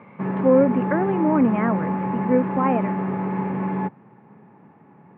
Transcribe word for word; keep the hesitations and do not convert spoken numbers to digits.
Toward the early morning hours, he grew quieter.